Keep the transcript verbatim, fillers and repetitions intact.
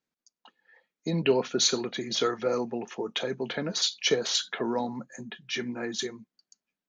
Indoor facilities are available for table tennis, chess, carom and gymnasium.